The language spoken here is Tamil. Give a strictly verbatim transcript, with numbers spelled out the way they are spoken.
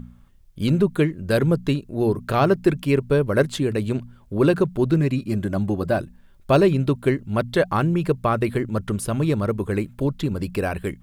இந்துக்கள் தர்மத்தை ஓர் காலத்திற்கேற்ப வளர்ச்சியடையும் உலகப் பொதுநெறி என்று நம்புவதால், பல இந்துக்கள் மற்ற ஆன்மீகப் பாதைகள் மற்றும் சமய மரபுகளை போற்றி மதிக்கிறார்கள்.